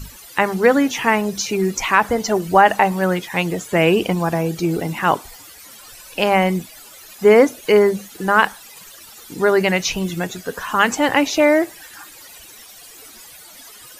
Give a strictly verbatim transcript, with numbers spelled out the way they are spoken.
I'm really trying to tap into what I'm really trying to say in what I do and help. And this is not really going to change much of the content I share,